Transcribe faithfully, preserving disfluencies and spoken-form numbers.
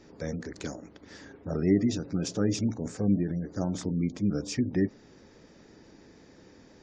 bank account. Now, Ladies' administration confirmed during a council meeting that should debt